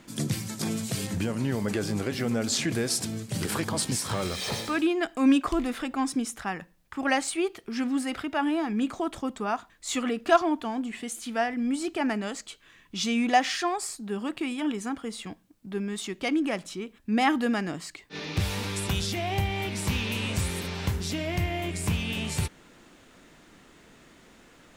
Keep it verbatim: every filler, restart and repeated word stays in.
Bienvenue au magazine régional Sud-Est de Fréquence Mistral. Pauline au micro de Fréquence Mistral. Pour la suite, je vous ai préparé un micro-trottoir sur les quarante ans du festival Musique à Manosque. J'ai eu la chance de recueillir les impressions de Monsieur Camille Galtier, maire de Manosque. Si j'existe, j'existe.